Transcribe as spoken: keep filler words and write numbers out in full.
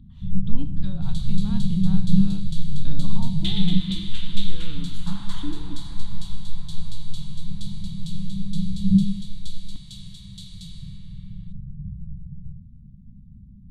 Donc, euh, après maths et maths euh, euh, rencontrent et puis euh, se montrent.